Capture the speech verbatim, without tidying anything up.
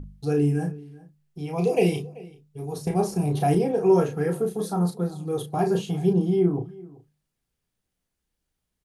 ali, né? E eu adorei. Eu gostei bastante. Aí, lógico, aí eu fui fuçar nas coisas dos meus pais, achei vinil,